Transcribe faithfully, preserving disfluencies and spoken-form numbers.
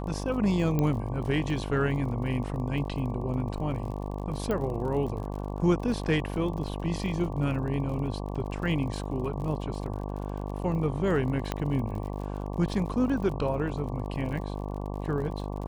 The seventy young women, of ages varying in the main from nineteen to one and twenty, though several were older, who at this date filled the species of nunnery known as the Training School at Melchester, formed a very mixed community, which included the daughters of mechanics, curates,